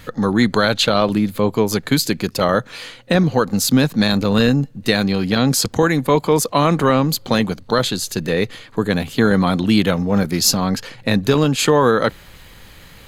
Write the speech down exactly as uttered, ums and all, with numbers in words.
Marie Bradshaw, lead vocals, acoustic guitar. M. Horton Smith, mandolin. Daniel Young, supporting vocals on drums, playing with brushes today. We're going to hear him on lead on one of these songs. And Dylan Shorer,